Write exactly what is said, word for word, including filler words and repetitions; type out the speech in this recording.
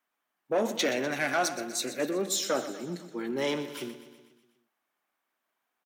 Both Jane and her husband, Sir Edward Stradling, were named in